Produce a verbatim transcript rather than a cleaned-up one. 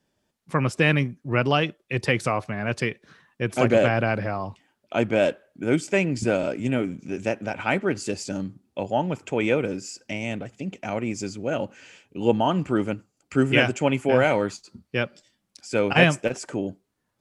from a standing red light, it takes off, man. That's it. It's like a bad out of hell. I bet those things, uh, you know, th- that, that hybrid system, along with Toyotas and I think Audis as well, Le Mans proven, proven yeah. at the twenty-four yeah. hours. Yep. So that's, am, that's cool.